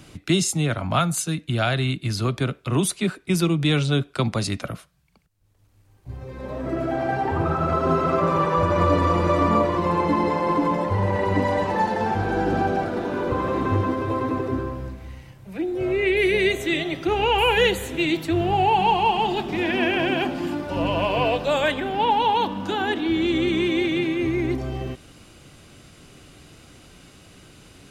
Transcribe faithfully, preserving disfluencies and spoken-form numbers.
Песни, романсы и арии из опер русских и зарубежных композиторов. В низенькой светелке огонек горит.